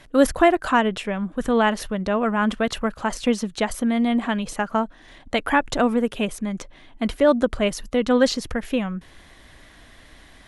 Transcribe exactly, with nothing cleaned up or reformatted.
It was quite a cottage room, with a lattice window around which were clusters of jessamine and honeysuckle that crept over the casement and filled the place with their delicious perfume.